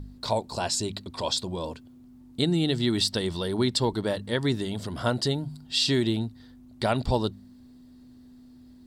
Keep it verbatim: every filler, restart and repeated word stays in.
cult classic across the world. In the interview with Steve Lee, we talk about everything from hunting, shooting, gun politics,